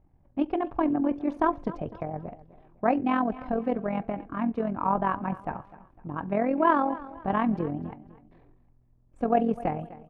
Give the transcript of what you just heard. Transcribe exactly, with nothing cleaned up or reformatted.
Make an appointment with yourself to take care of it. Right now with COVID rampant, I'm doing all that myself. Not very well, but I'm doing it. So what do you say?